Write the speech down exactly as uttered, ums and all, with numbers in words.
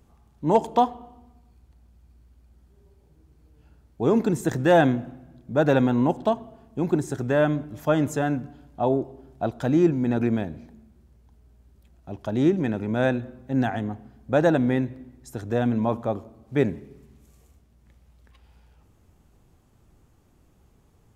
نقطة، ويمكن استخدام بدلا من النقطة يمكن استخدام الفاين ساند أو القليل من الرمال، القليل من الرمال الناعمة بدلا من استخدام الماركر بن.